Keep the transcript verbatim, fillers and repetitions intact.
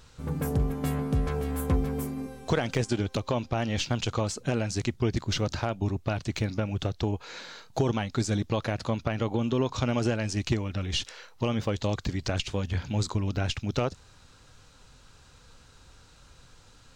Korán kezdődött a kampány, és nem csak az ellenzéki politikusokat háborúpártiként bemutató kormányközeli plakátkampányra gondolok, hanem az ellenzéki oldal is valamifajta aktivitást vagy mozgolódást mutat.